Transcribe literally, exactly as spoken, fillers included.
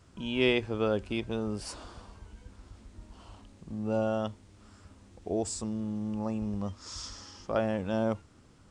Yay for the keepers. The awesome lameness. I don't know.